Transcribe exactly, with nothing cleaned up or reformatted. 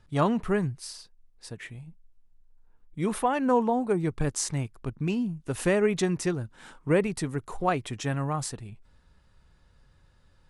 "Young prince," said she, "you find no longer your pet snake, but me, the fairy Gentilla, ready to requite your generosity."